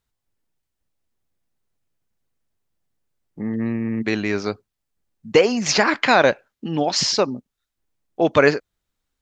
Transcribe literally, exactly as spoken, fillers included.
Hum, beleza. Dez já, cara? Nossa, mano. Ô, parece.